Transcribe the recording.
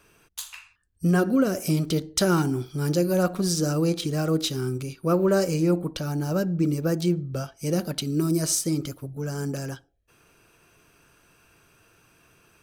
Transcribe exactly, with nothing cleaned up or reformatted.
Nagula ente ttaano nga njagala kuzzaawo ekiraalo kyange wabula ey'okutaano ababbi ne bagibba era kati nnoonya ssente kugula ndala.